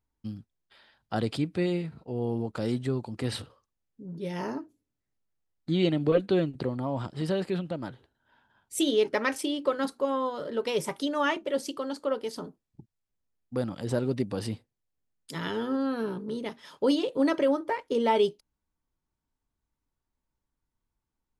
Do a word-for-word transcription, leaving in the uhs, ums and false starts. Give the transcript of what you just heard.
Mm. Arequipe o bocadillo con queso. Ya. Y viene envuelto dentro de una hoja. ¿Sí sabes qué es un tamal? Sí, el tamal sí conozco lo que es. Aquí no hay, pero sí conozco lo que son. Bueno, es algo tipo así. Ah, mira. Oye, una pregunta, ¿el arequipe